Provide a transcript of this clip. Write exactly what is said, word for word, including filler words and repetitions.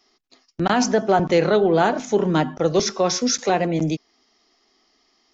Mas de planta irregular format per dos cossos clarament diferenciats.